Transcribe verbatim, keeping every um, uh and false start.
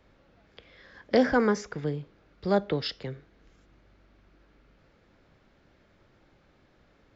эхо москвы платошкин